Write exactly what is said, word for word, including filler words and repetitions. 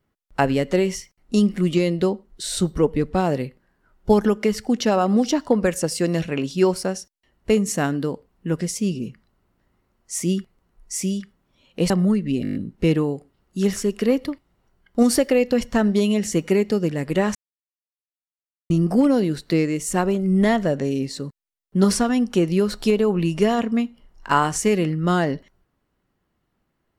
Había tres, incluyendo su propio padre, por lo que escuchaba muchas conversaciones religiosas pensando lo que sigue. Sí, sí, está muy bien, pero ¿y el secreto? Un secreto es también el secreto de la gracia. Ninguno de ustedes sabe nada de eso. No saben que Dios quiere obligarme a hacer el mal.